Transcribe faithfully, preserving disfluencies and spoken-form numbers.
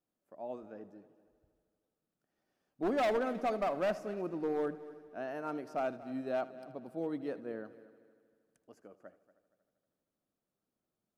for all that they do. But we are, we're going to be talking about wrestling with the Lord, and I'm excited to do that. But before we get there, let's go pray.